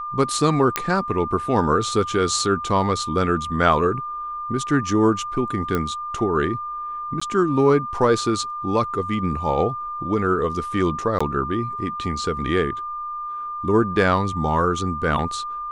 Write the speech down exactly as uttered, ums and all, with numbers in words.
But some were capital performers, such as Sir Thomas Leonard's Mallard, Mister George Pilkington's Tory, Mister Lloyd Price's Luck of Edenhall, winner of the Field Trial Derby, eighteen seventy-eight, Lord Downe's Mars and Bounce,